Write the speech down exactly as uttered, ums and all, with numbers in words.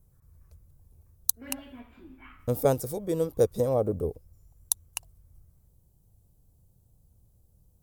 Mfrantefo binom pɛ pienwa dodow.